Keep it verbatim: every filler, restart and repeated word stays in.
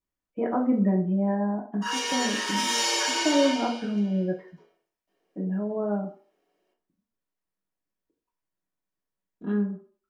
هي آه جدًا، هي أنا حاسة حاسة هي من أكتر مميزاتها، اللي هو إمم.